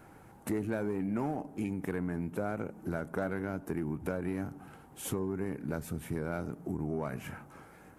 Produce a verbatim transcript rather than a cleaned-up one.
que es la de no incrementar la carga tributaria sobre la sociedad uruguaya.